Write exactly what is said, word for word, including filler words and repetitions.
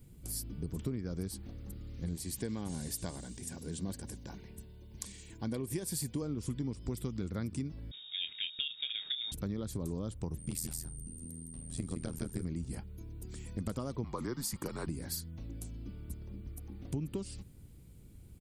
de oportunidades en el sistema está garantizado, es más que aceptable. Andalucía se sitúa en los últimos puestos del ranking españolas evaluadas por PISA, sin contar Ceuta y Melilla, empatada con Baleares y Canarias. Puntos